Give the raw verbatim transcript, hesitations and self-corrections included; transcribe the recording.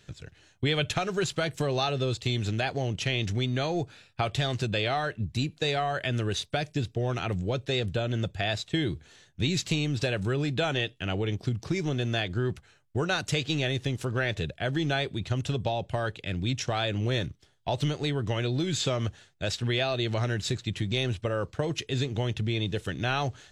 answer. We have a ton of respect for a lot of those teams, and that won't change. We know how talented they are, deep they are, and the respect is born out of what they have done in the past, too. These teams that have really done it, and I would include Cleveland in that group, we're not taking anything for granted. Every night we come to the ballpark and we try and win. Ultimately, we're going to lose some. That's the reality of one hundred sixty-two games, but our approach isn't going to be any different now